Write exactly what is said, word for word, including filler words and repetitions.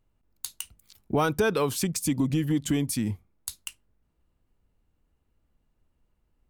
One third of sixty go give you twenty.